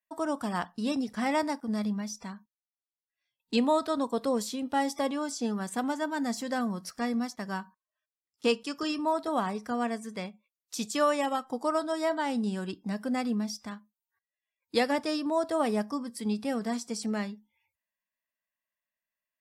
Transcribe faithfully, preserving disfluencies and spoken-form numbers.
頃から家に帰らなくなりました。妹のことを心配した両親は様々な手段を使いましたが、結局妹は相変わらずで、父親は心の病により亡くなりました。やがて妹は薬物に手を出してしまい、